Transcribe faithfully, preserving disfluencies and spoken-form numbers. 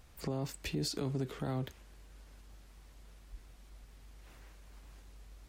The laugh pierced over the crowd.